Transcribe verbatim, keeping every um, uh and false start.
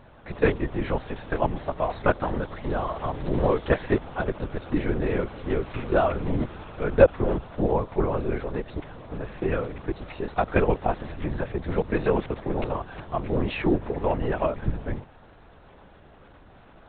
Putain, il était genre, c'était vraiment sympa. Ce matin, on a pris un, un bon euh, café avec un petit déjeuner euh, qui euh, nous a mis euh, d'aplomb pour, euh, pour le reste de la journée. Puis on a fait euh, une petite sieste après le repas. Ça, ça, fait, ça fait toujours plaisir de se retrouver dans un, un bon lit chaud pour dormir. Euh,